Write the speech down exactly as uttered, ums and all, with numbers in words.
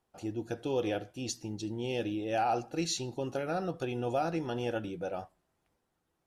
Educatori, artisti, ingegneri e altri si incontreranno per innovare in maniera libera.